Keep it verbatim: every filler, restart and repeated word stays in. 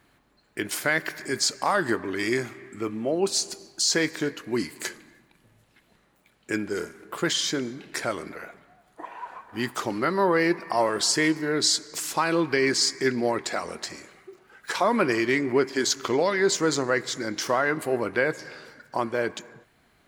In fact, it's arguably the most sacred week in the Christian calendar. We commemorate our Savior's final days in mortality, culminating with his glorious resurrection and triumph over death on that